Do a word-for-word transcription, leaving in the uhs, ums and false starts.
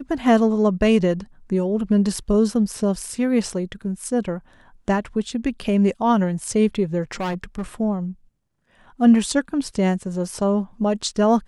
Cupid had a little abated, the old men disposed themselves seriously to consider that which it became the honor and safety of their tribe to perform. Under circumstances of so much delicacy